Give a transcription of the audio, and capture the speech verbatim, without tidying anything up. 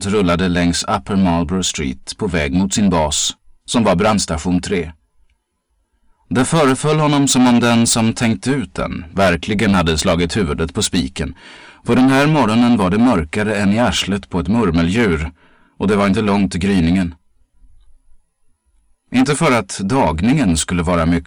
rullade längs Upper Marlborough Street på väg mot sin bas, som var brandstation tre. Det föreföll honom som om den som tänkt ut den verkligen hade slagit huvudet på spiken, för den här morgonen var det mörkare än i arslet på ett murmeldjur, och det var inte långt till gryningen. Inte för att dagningen skulle vara mycket